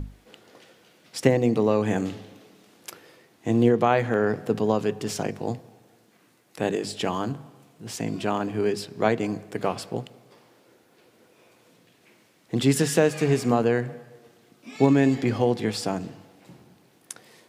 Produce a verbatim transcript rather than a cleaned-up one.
standing below him, and nearby her the beloved disciple, that is John, the same John who is writing the gospel. And Jesus says to his mother, "Woman, behold your son."